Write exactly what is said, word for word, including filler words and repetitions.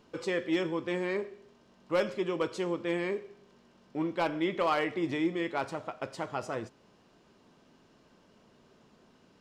बच्चे अपीयर होते हैं, ट्वेल्थ के जो बच्चे होते हैं उनका नीट और आई आई टी जेईई में एक अच्छा अच्छा खासा हिस्सा